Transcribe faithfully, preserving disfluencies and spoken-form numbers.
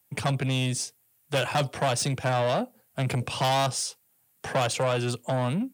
companies that have pricing power and can pass price rises on